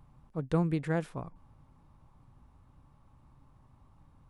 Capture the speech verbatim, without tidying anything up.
Oh, don't be dreadful.